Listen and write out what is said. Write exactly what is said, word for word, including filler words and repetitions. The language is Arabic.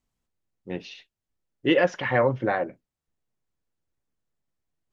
ماشي. ايه اذكى حيوان في العالم؟